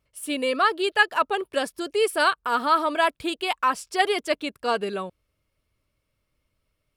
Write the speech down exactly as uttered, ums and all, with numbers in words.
Cinema गीतक अपन प्रस्तुतिसँ अहाँ हमरा ठीके आश्चर्यचकित कऽ देलहुँ।